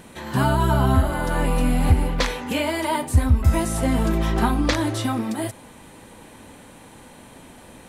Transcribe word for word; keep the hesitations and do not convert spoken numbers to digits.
Oh yeah, yeah, that's impressive. How much you miss.